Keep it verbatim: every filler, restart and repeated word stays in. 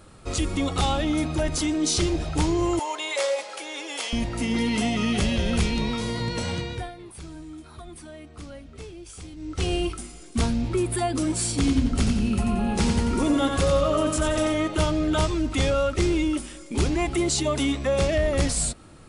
这场爱过真心有你的记忆。等春风吹过你身边，望你在阮心里。阮若搁再会当揽着你，阮会珍惜你的。